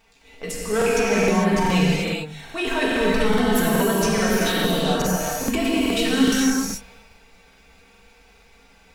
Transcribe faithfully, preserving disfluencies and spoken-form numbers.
It's great to have you on the team. We hope you'll come as a volunteer official with us. We'll give you a chance